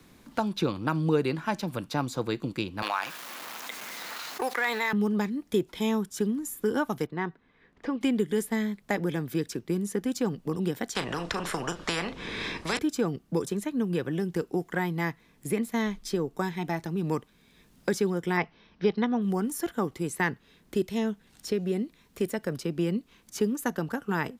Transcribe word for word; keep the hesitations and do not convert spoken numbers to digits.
tăng trưởng năm mươi đến hai trăm phần trăm so với cùng kỳ năm ngoái. Ukraine muốn bắn thịt heo, trứng, sữa vào Việt Nam. Thông tin được đưa ra tại buổi làm việc trực tuyến giữa Thứ trưởng Bộ Nông nghiệp Phát triển Nông thôn Phùng Đức Tiến với Thứ trưởng Bộ Chính sách Nông nghiệp và Lương thực Ukraine diễn ra chiều qua hai mươi ba tháng mười một. Ở chiều ngược lại, Việt Nam mong muốn xuất khẩu thủy sản, thịt heo chế biến, thịt gia cầm chế biến, trứng gia cầm các loại